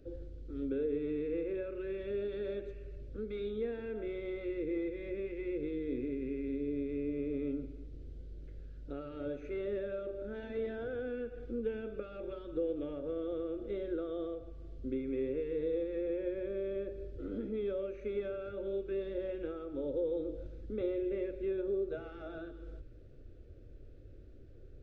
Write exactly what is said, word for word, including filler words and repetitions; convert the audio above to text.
بيرت بيمين أشير هيا دبر ضلام إلى بمين يوشياه بن عمون ملك يهودا